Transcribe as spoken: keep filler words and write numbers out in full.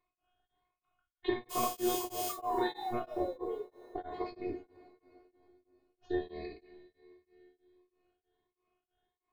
que es conocido como rellenos para facilitar.